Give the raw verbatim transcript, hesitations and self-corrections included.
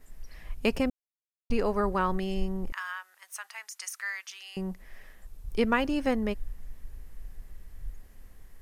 It can be overwhelming um, and sometimes discouraging. It might even make